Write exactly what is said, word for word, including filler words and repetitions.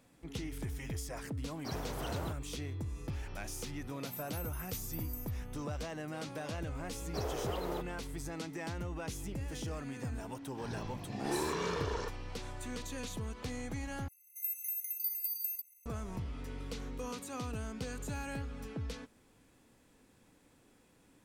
کیف رفیق سختی ها میبینی فرا همشه مستی دو نفره رو هستی تو بغل من بغلم هستی چشامو نف میزنن دهنو بستیم فشار میدم لبا تو با لبا تو مستی توی چشمات میبینم با تالم بهتره